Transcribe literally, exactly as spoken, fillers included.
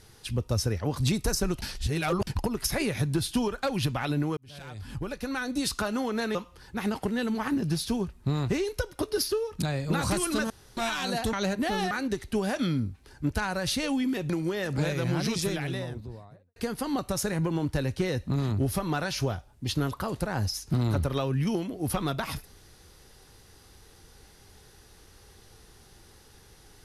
بالتصريح وقت جيت تسأله يقول لك صحيح الدستور اوجب على نواب الشعب ولكن ما عنديش قانون. أنا نحن قلنا لهم عندنا دستور هي نطبقوا الدستور نعطيو على على عندك تهم نتاع رشاوي ما بنواب وهذا موجود في الاعلام. كان فما تصريح بالممتلكات مم. وفما رشوه باش نلقاو تراس خاطر لو اليوم وفما بحث